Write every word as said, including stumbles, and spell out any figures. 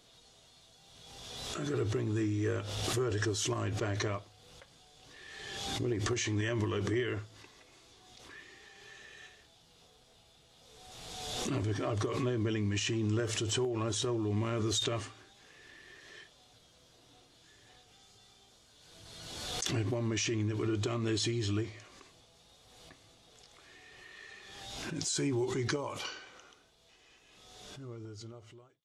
I've got to bring the uh, vertical slide back up. I'm really pushing the envelope here. I've, I've got no milling machine left at all. I sold all my other stuff. I had one machine that would have done this easily. Let's see what we got. Anyway, there's enough light.